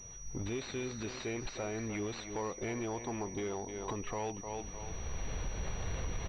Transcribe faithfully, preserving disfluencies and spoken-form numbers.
This is the same sign used for any automobile controlled